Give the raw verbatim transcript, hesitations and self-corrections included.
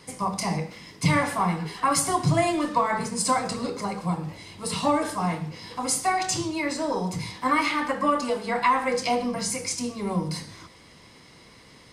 Popped out. Terrifying. I was still playing with Barbies and starting to look like one. It was horrifying. I was thirteen years old and I had the body of your average Edinburgh sixteen year old.